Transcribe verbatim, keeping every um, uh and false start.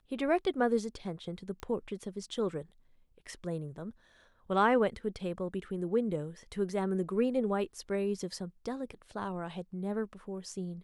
He directed Mother's attention to the portraits of his children, explaining them, while I went to a table between the windows to examine the green and white sprays of some delicate flower I had never before seen.